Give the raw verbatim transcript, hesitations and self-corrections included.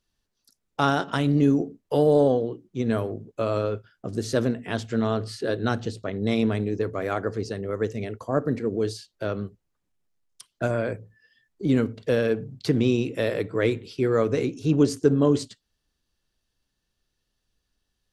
Uh, I knew all, you know, uh, of the seven astronauts, uh, not just by name. I knew their biographies. I knew everything. And Carpenter was, um, uh, you know, uh, to me, a great hero. They, he was the most